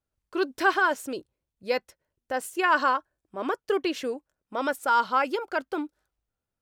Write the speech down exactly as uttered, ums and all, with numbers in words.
क्रुद्धः अस्मि यत् तस्याः मम त्रुटिषु मम साहाय्यं कर्तुं